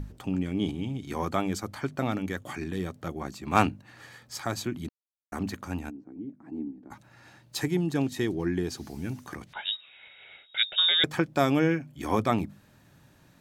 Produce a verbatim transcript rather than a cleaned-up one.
대통령이 여당에서 탈당하는 게 관례였다고 하지만 사실 이 바람직한 현상이 아닙니다. 책임 정치의 원리에서 보면 그렇죠. 탈당을 여당이